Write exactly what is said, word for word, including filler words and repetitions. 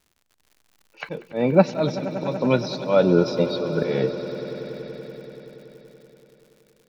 É engraçado, você conta umas histórias assim sobre